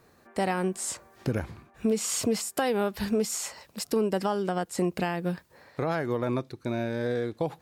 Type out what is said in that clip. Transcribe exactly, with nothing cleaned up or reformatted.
tere, Ants. Tere. Mis, mis toimub, mis, mis tunded valdavad sind praegu? Praegu olen natukene koh-